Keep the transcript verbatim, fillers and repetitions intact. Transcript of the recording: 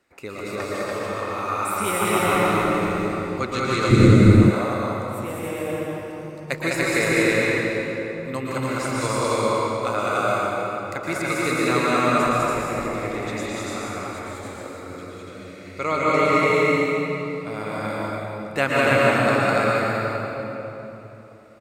Che la oggi è questo che non capisco, uh, capisco che ti dà una però allora uh, dammi